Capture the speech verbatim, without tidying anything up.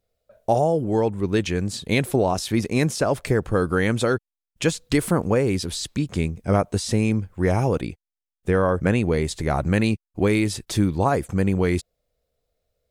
all world religions and philosophies and self-care programs are just different ways of speaking about the same reality. There are many ways to God, many ways to life, many ways